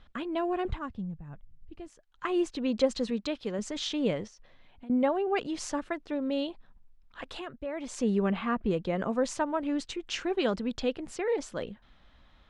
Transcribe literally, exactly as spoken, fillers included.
I know what I'm talking about, because I used to be just as ridiculous as she is. And knowing what you suffered through me, I can't bear to see you unhappy again over someone who's too trivial to be taken seriously.